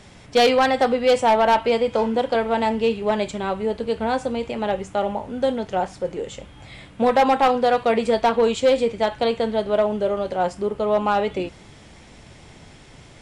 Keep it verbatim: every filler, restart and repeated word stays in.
જ્યાં યુવાને તબીબીએ સારવાર આપી હતી તો ઉંદર કરડવાના અંગે યુવાને જણાવ્યું હતું કે ઘણા સમયથી અમારા વિસ્તારોમાં ઉંદરનો ત્રાસ વધ્યો છે. મોટા મોટા ઉંદરો કરડી જતા હોય છે, જેથી તાત્કાલિક તંત્ર દ્વારા ઉંદરોનો ત્રાસ દૂર કરવામાં આવે તે